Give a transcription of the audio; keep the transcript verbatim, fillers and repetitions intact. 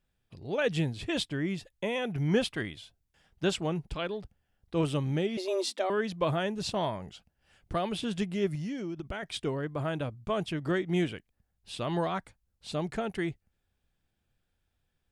Legends, Histories, and Mysteries. This one, titled Those Amazing Stories Behind the Songs, promises to give you the backstory behind a bunch of great music. Some rock, some country.